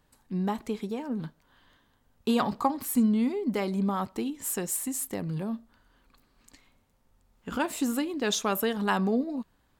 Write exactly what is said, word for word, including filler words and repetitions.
matériel. Et on continue d'alimenter ce système-là. Refuser de choisir l'amour,